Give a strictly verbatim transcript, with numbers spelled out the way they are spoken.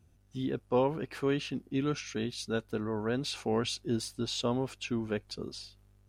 The above equation illustrates that the Lorentz force is the sum of two vectors.